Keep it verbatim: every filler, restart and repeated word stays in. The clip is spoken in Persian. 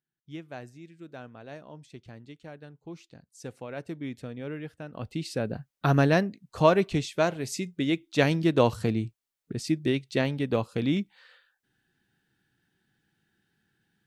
یه وزیری رو در ملأ عام شکنجه کردن، کشتن. سفارت بریتانیا رو ریختن آتیش زدن. عملاً کار کشور رسید به یک جنگ داخلی. رسید به یک جنگ داخلی.